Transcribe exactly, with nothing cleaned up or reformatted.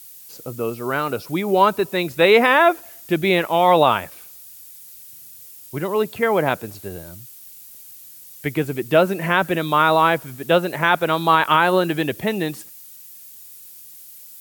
of those around us. We want the things they have to be in our life. We don't really care what happens to them. Because if it doesn't happen in my life, if it doesn't happen on my island of independence,